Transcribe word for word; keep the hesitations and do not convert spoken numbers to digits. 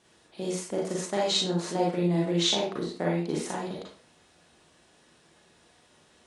His detestation of slavery in every shape was very decided.